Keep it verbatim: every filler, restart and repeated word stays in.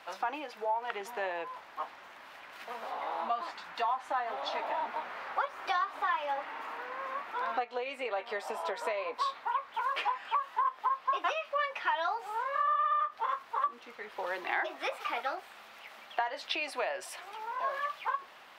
What's funny is Walnut is the most docile chicken. What's docile? Like lazy, like your sister Sage. Is this one Cuddles? One, two, three, four in there. Is this Cuddles? That is Cheese Whiz. Oh.